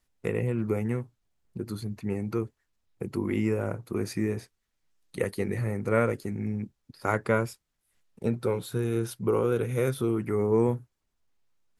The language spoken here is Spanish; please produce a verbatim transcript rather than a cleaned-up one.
Eres el dueño de tus sentimientos, de tu vida, tú decides que a quién dejas entrar, a quién sacas. Entonces, brother, es eso. Yo